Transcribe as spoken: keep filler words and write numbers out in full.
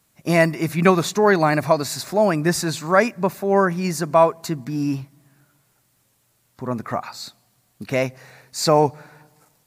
And if you know the storyline of how this is flowing, this is right before he's about to be put on the cross. Okay? So